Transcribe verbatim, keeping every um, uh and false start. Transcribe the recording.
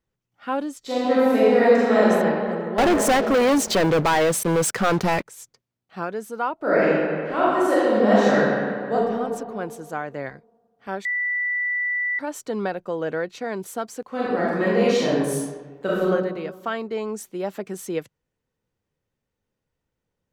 How does gender figure into medicine, and what exactly is gender bias in this context? How does it operate? How has it been measured? What consequences are there? How should we trust in medical literature and subsequent recommendations? The validity of findings, the efficacy of